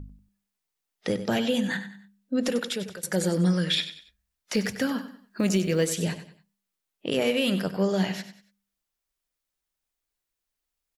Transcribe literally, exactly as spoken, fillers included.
«Ты Полина», — вдруг четко сказал малыш. «Ты кто?» — удивилась я. «Я Венька Кулаев».